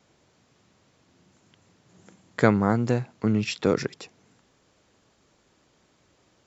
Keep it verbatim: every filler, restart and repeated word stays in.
команда уничтожить